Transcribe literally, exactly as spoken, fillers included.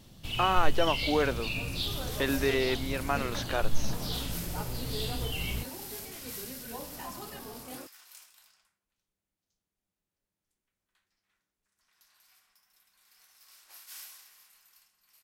Ah, ya me acuerdo. El de mi hermano, los cards.